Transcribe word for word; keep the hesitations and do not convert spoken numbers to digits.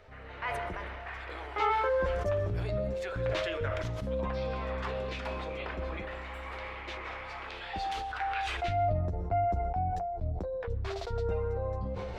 哎，怎么办？哎，你这真有点不舒服了。后面，后面。